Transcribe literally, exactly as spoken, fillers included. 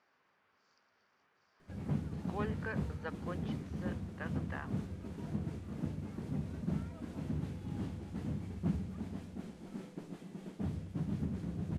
Сколько закончится тогда?